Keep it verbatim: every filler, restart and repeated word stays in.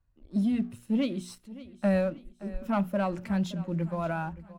djupfryst. Eh, framförallt kanske borde vara